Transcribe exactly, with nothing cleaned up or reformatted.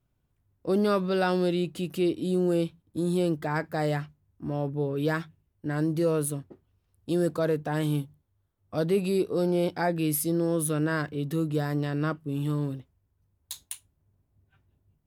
onye ọbụla nwere ikike inwe ihe nke aka ya ma ọ bụ ya na ndị ọzọ inwekọrịta ihe. Ọ dịghị onye a ga-esi n'ụzọ na-edoghị anya napụ ihe o nwere.